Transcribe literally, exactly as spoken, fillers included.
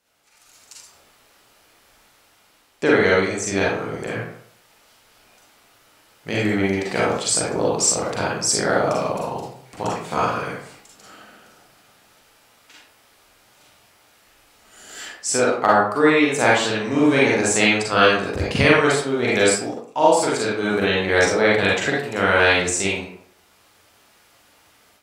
There we go, we can see that moving there. Maybe we need to go just like a little slower time, zero point five. So our grade's actually moving at the same time that the camera's moving. There's all sorts of movement in here as a way of kind of tricking our eye into seeing